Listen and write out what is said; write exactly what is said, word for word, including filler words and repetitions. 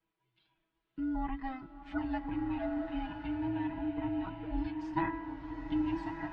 Morgan fue la primera mujer en ganar un premio Pulitzer en esa categoría.